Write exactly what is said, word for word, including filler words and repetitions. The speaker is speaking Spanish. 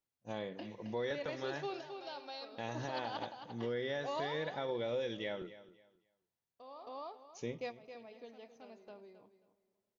A ver, voy a Tiene sus tomar, fundamentos. ajá, voy a ser O, abogado del diablo, o ¿sí? que, que Michael Jackson está vivo.